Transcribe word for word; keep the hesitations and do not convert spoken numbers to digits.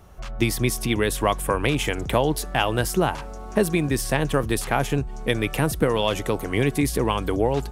This mysterious rock formation, called El Nasla, has been the center of discussion in the conspirological communities around the world